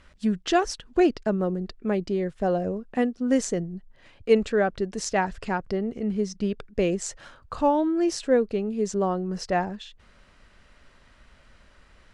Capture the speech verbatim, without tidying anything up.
"You just wait a moment, my dear fellow, and listen," interrupted the staff captain in his deep bass, calmly stroking his long moustache.